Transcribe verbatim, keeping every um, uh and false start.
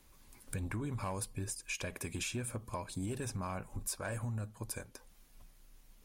Wenn du im Haus bist, steigt der Geschirrverbrauch jedes Mal um zweihundert Prozent.